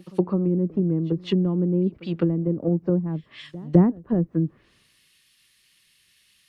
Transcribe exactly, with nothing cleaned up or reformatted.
for community members to nominate people and then also have that person